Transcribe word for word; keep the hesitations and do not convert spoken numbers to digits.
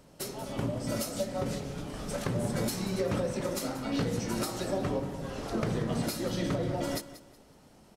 Si après c'est comme ça, achète, tu marches devant toi. C'est parce que j'ai failli